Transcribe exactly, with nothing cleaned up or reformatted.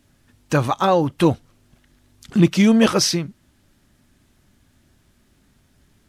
תבעה אותו לקיום יחסים.